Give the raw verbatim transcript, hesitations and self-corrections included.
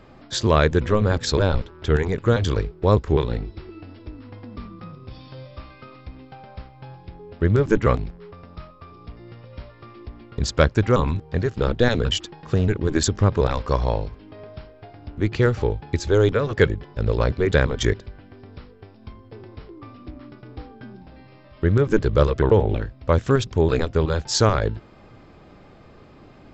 Slide the drum axle out, turning it gradually while pulling. Remove the drum. Inspect the drum, and if not damaged, clean it with isopropyl alcohol. Be careful, it's very delicate and the light may damage it. Remove the developer roller by first pulling out the left side.